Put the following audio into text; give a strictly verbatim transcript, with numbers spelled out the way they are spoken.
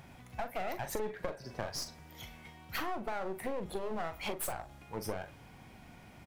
Okay. I say we put that to the test. How about we play a game of heads up? What's that?